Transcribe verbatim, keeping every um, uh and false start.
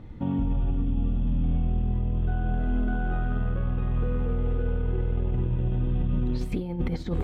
Siente su